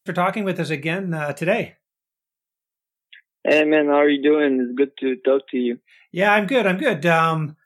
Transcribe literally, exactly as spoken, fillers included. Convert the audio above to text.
for talking with us again uh, today. Hey, man, how are you doing? It's good to talk to you. Yeah, I'm good. I'm good. Um,